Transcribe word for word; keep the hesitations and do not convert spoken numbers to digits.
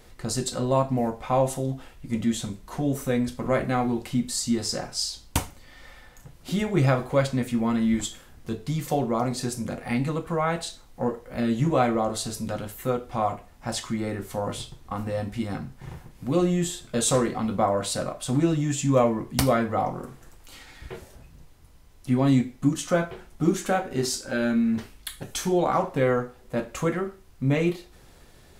because it's a lot more powerful. You can do some cool things, but right now we'll keep C S S. Here we have a question if you want to use the default routing system that Angular provides or a U I router system that a third part has created for us on the N P M. We'll use, uh, sorry, on the Bower setup. So we'll use U I, U I router. Do you want to use Bootstrap? Bootstrap is um, a tool out there that Twitter made